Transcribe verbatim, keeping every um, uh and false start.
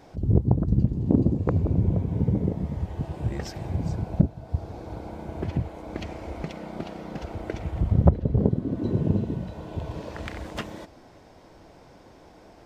These guys.